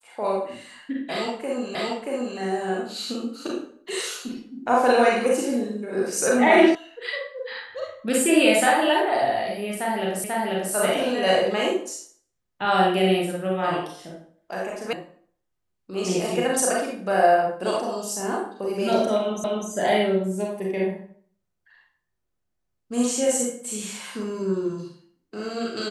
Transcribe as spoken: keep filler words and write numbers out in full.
حوار. ممكن ممكن آه، عارفة اللي هو إجابتي في ال- في السؤال المهم. أيوه. بُصّي هي سهلة، هي سهلة بس صلاة ال- إحنا الميت. آه الجنازة برافو اه، عليكِ شاطرة. كانت في بالي. ماشي، أنا كده ماشي. مسابقاكِ ب بنقطة ونُص، ها، خدي بالِك. نقطة ونُص أيوه بالضبط كده. ماشي يا ستي. إمم. إمم، إمم.